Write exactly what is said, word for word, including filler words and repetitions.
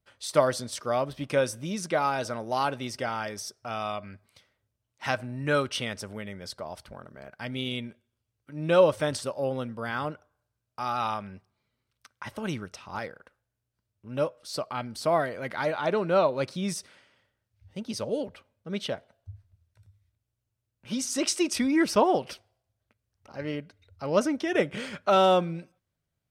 Stars and Scrubs, because these guys and a lot of these guys um, have no chance of winning this golf tournament. I mean, no offense to Olin Brown. Um, I thought he retired. No, so I'm sorry. Like, I, I don't know. Like, he's, I think he's old. Let me check. He's sixty-two years old. I mean, I wasn't kidding. Um,